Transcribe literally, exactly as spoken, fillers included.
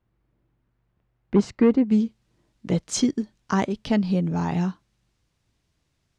Beskytte vi, hvad tid ej kan henvejre.